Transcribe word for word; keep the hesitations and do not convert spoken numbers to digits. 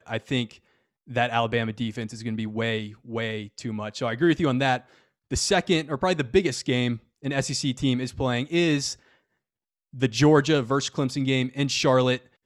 I think that Alabama defense is going to be way, way too much. So I agree with you on that. The second, or probably the biggest game an S E C team is playing is the Georgia versus Clemson game in Charlotte.